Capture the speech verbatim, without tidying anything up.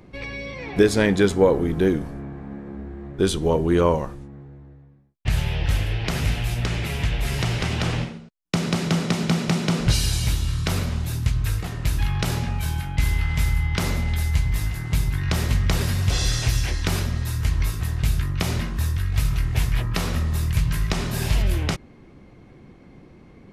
This ain't just what we do. This is what we are.